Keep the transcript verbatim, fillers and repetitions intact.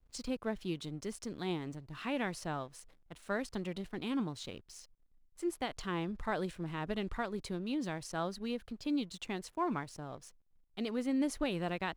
to take refuge in distant lands and to hide ourselves, at first under different animal shapes. Since that time, partly from habit and partly to amuse ourselves, we have continued to transform ourselves, and it was in this way that I got